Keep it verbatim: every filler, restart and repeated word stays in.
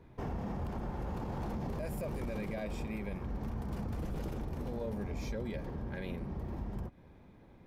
That's something that a guy should even pull over to show you. I mean,